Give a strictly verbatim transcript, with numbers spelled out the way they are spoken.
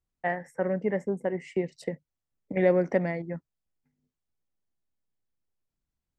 Eh, starnutire senza riuscirci. Mille volte meglio.